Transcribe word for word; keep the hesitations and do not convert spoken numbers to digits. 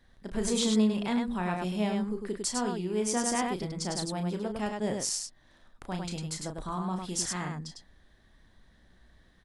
The position in the empire of him who could tell you is as evident as when you look at this, pointing to the palm of his hand.